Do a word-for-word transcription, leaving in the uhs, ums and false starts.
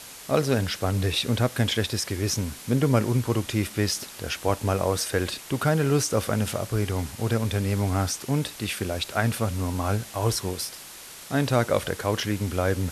Also entspann dich und hab kein schlechtes Gewissen, wenn du mal unproduktiv bist, der Sport mal ausfällt, du keine Lust auf eine Verabredung oder Unternehmung hast und dich vielleicht einfach nur mal ausruhst. Einen Tag auf der Couch liegen bleiben